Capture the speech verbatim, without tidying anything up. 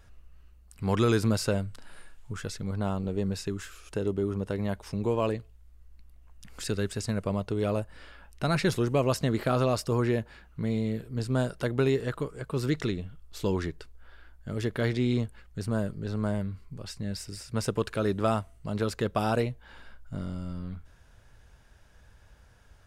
Modlili jsme se, už asi možná, nevím, jestli už v té době už jsme tak nějak fungovali, už se tady přesně nepamatuju, ale ta naše služba vlastně vycházela z toho, že my, my jsme tak byli jako, jako zvyklí sloužit. Jo, že každý, my jsme, my jsme vlastně jsme se potkali dva manželské páry,